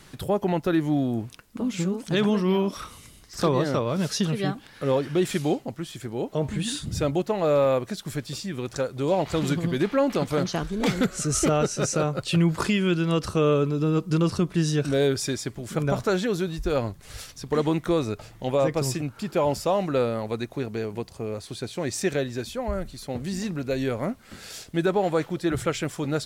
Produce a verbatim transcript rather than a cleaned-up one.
Les trois, comment allez-vous ? Bonjour. Et bonjour. Ça va, ça va, merci Jean-Philippe. Alors, bah, il fait beau, en plus, il fait beau. En plus. C'est un beau temps. Euh... Qu'est-ce que vous faites ici ? Vous êtes dehors en train de vous occuper des plantes, enfin. En train de jardiner. C'est ça, c'est ça. Tu nous prives de notre, euh, de, notre, de notre plaisir. Mais c'est, c'est pour vous faire non. partager aux auditeurs. C'est pour la bonne cause. On va Exactement. passer une petite heure ensemble. On va découvrir ben, votre association et ses réalisations, hein, qui sont visibles d'ailleurs. Hein. Mais d'abord, on va écouter le Flash Info